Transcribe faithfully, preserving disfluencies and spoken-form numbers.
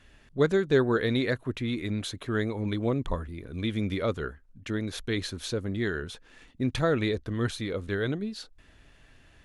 Whether there were any equity in securing only one party and leaving the other, during the space of seven years, entirely at the mercy of their enemies?